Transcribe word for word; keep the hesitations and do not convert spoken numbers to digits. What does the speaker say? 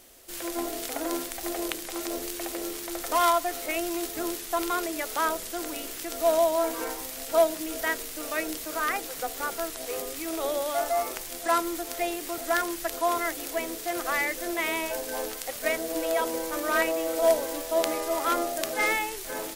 Father came into some money about a week ago. Told me that to learn to ride was the proper thing, you know. From the stables round the corner he went and hired a nag. It dressed me up some riding clothes and told me to hunt the stag.